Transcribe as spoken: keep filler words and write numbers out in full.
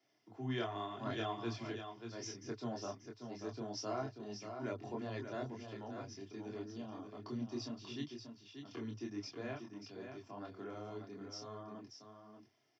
Du coup, il y a un, ouais, il y a un vrai sujet. Ouais, c'est exactement ça. C'est exactement, exactement ça. Et du coup, la première étape, justement, bah, c'était de réunir un, un comité scientifique, un comité d'experts, donc avec des pharmacologues, des médecins,